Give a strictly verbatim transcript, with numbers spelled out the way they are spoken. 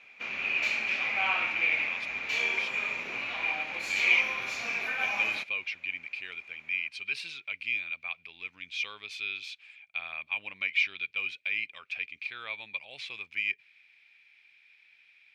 Folks are getting the care that they need. So this is, again, about delivering services. Uh, I want to make sure that those eight are taking care of them, but also the V